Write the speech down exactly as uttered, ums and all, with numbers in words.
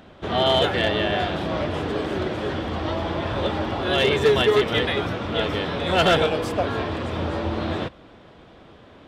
Oh, okay, yeah, yeah. Oh, he's in my team, right? Okay.